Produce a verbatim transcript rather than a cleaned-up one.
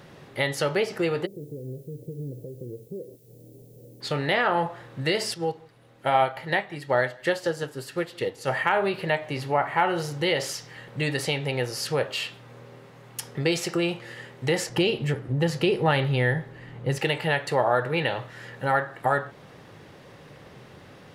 And so basically what this is doing, this is taking the place of the switch. So now this will uh, connect these wires just as if the switch did. So how do we connect these wires? How does this do the same thing as a switch? Basically, this gate this gate line here is going to connect to our Arduino, and our our